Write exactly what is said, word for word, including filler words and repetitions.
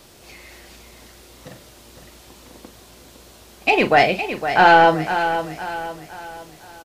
Anyway, anyway, um, um, um, um,